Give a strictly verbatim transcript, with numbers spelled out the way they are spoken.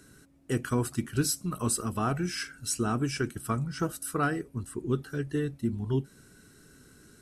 Er kaufte Christen aus awarisch-slawischer Gefangenschaft frei und verurteilte die Monotheisten.